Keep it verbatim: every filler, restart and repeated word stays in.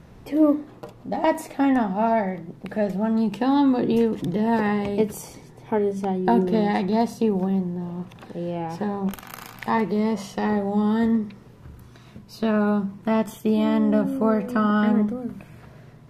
Two. That's kind of hard because when you kill him but you die, it's hard to decide. You okay, win. I guess you win though. Yeah. So I guess I won. So that's the end of Forton.